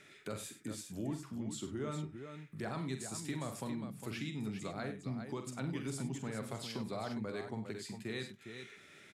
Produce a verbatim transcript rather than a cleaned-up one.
Das ist wohltuend zu hören. Wir haben jetzt das Thema von verschiedenen Seiten kurz angerissen, muss man ja fast schon sagen, bei der Komplexität